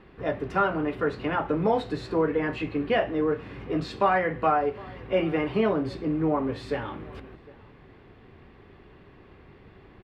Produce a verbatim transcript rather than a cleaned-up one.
At the time when they first came out, the most distorted amps you can get, and they were inspired by Eddie Van Halen's enormous sound.